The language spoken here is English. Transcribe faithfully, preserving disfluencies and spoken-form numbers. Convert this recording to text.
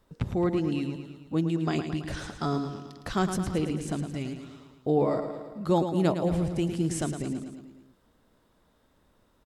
supporting you when you might be um, contemplating something or go, you know, overthinking something.